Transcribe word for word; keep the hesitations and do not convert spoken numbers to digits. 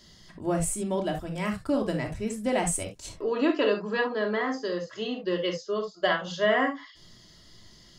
Voici Maude Lafrenière, coordonnatrice de la S E C. Au lieu que le gouvernement se prive de ressources, d'argent,